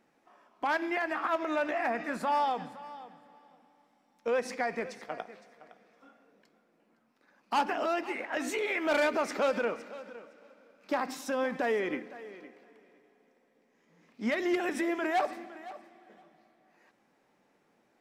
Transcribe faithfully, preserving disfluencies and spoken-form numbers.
पन्नन अमलन एहतिसाब ऐस कत खड़ा अत अजीम रेतस खतर क्या सन तैयारी ये अजीम रेत